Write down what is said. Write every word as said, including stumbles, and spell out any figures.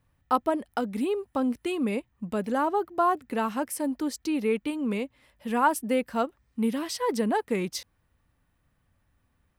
अपन अग्रिम पंक्तिमे बदलावक बाद ग्राहक संतुष्टि रेटिंगमे ह्रास देखब निराशाजनक अछि।